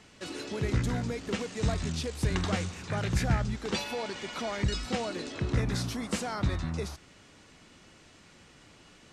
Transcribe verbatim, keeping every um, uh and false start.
When they do make the whip, you like the chips ain't right. By the time you could afford it, the car ain't imported. In the streets, I'm in. It's